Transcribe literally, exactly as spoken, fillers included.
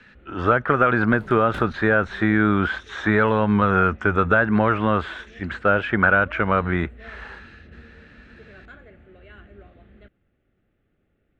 Zakladali sme tú asociáciu s cieľom teda dať možnosť tým starším hráčom, aby